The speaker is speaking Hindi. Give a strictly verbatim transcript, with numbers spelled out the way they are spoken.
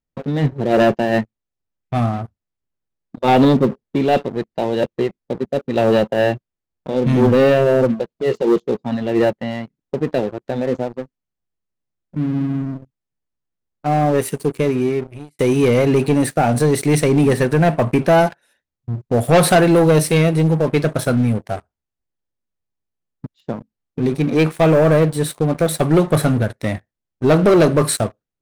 में हरा रहता है, हाँ। बाद में प- पीला पपीता हो जाता है, पपीता पीला हो जाता है, और हम्म बूढ़े और बच्चे सब उसको खाने लग जाते हैं। पपीता हो सकता है मेरे हिसाब से। हम्म, हाँ वैसे तो खैर ये भी सही है, लेकिन इसका आंसर इसलिए सही नहीं कह सकते ना, पपीता बहुत सारे लोग ऐसे हैं जिनको पपीता पसंद नहीं होता। अच्छा। लेकिन एक फल और है जिसको मतलब सब लोग पसंद करते हैं, लगभग लगभग सब।